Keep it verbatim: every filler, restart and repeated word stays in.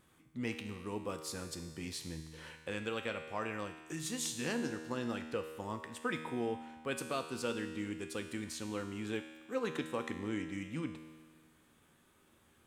making robot sounds in basement, and then they're like at a party and they're like, is this them? And they're playing like the funk. It's pretty cool, but it's about this other dude that's like doing similar music. Really good fucking movie, dude. You would